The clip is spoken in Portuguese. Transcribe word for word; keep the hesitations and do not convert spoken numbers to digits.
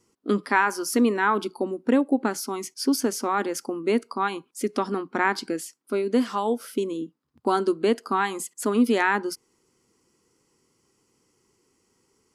Um caso seminal de como preocupações sucessórias com Bitcoin se tornam práticas foi o The Hall Finney, quando Bitcoins são enviados